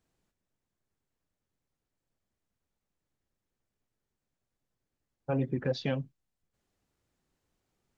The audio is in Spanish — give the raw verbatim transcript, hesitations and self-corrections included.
Planificación.